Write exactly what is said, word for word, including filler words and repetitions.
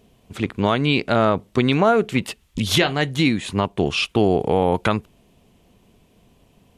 конфликт, но они э, понимают, ведь я надеюсь на то, что э, конфликт